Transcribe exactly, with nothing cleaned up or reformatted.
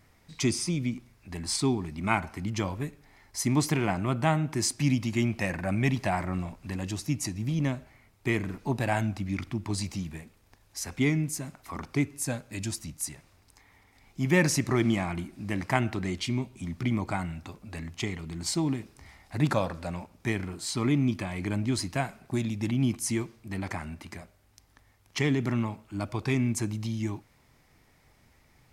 successivi del Sole, di Marte e di Giove si mostreranno a Dante spiriti che in terra meritarono della giustizia divina per operanti virtù positive, sapienza, fortezza e giustizia. I versi proemiali del canto decimo, il primo canto del cielo del Sole, ricordano per solennità e grandiosità quelli dell'inizio della cantica. Celebrano la potenza di Dio